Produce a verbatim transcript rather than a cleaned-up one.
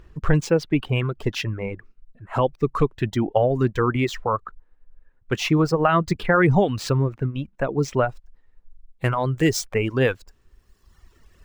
The princess became a kitchen maid and helped the cook to do all the dirtiest work, but she was allowed to carry home some of the meat that was left, and on this they lived.